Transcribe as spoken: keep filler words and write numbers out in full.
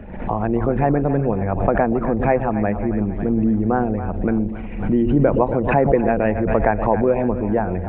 อ๋ออันนี้คนไข้ไม่ต้องเป็นห่วงเลยครับประกันที่คนไข้ทำไปคือมันมันดีมากเลยครับมันดีที่แบบว่าคนไข้เป็นอะไรคือประกัน cover ให้หมดทุกอย่างเลย